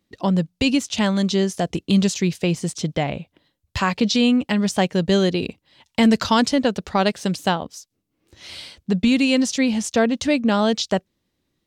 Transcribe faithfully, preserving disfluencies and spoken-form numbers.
on the biggest challenges that the industry faces today: packaging and recyclability, and the content of the products themselves. The beauty industry has started to acknowledge that